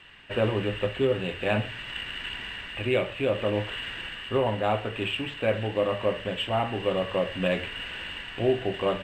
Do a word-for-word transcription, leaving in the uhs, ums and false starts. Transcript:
hogy ott a környéken riadt fiatalok rohangáltak, és Schuster bogarakat, meg Schwab bogarakat, meg pókokat